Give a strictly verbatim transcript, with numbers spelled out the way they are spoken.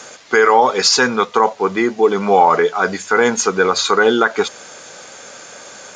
però essendo troppo debole muore, a differenza della sorella che